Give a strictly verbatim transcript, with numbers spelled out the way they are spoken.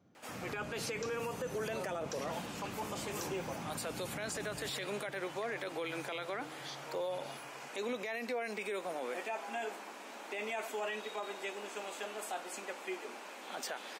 এটা আপনার সেগুনের মধ্যে গোল্ডেন কালার করা, সম্পূর্ণ সেগুন দিয়ে করা। আচ্ছা, তো ফ্রেন্ডস এটা হচ্ছে সেগুন কাঠের উপর এটা গোল্ডেন কালার করা। তো এগুলো গ্যারান্টি ওয়ারেন্টি কিরকম হবে? এটা আপনার টেন ইয়ার্স ওয়ারেন্টি পাবেন, যে কোনো সমস্যা আমরা সার্ভিসিংটা ফ্রি দেবো। আচ্ছা।